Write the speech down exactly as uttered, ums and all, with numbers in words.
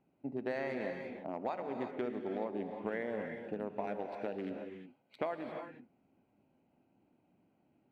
today, and uh, why don't we just go to the Lord in prayer and get our Bible study started.